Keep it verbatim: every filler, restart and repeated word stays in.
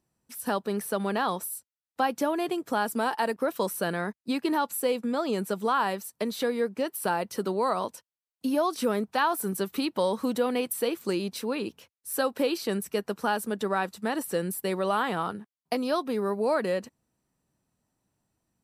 helping someone else. By donating plasma at a Grifols Center, you can help save millions of lives and show your good side to the world. You'll join thousands of people who donate safely each week, so patients get the plasma-derived medicines they rely on, and you'll be rewarded